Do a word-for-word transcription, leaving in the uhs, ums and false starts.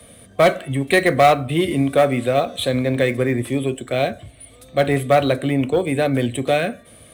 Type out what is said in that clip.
But UK के बाद भी इनका वीज़ा शेंगन का एक बार रिफ्यूज़ हो चुका है, बट इस बार लकली इनको वीज़ा मिल चुका है।